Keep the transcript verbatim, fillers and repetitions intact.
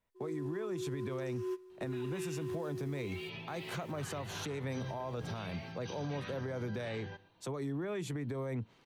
What you really should be doing, and this is important to me, I cut myself shaving all the time, like almost every other day. So what you really should be doing